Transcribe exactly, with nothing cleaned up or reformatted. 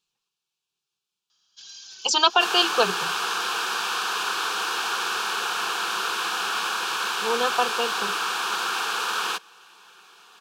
Es una parte del cuerpo. Una parte del cuerpo.